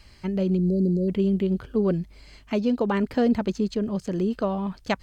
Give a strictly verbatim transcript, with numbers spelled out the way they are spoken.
ដីនីមួយៗរៀងៗខ្លួនហើយយើងក៏បានឃើញថាប្រជាជនអូស្ត្រាលីក៏ចាប់